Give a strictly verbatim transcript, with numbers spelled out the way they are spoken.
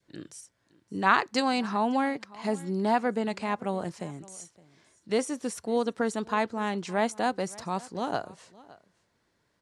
Not doing homework has never been a capital offense. This is the school to prison pipeline dressed up as tough love.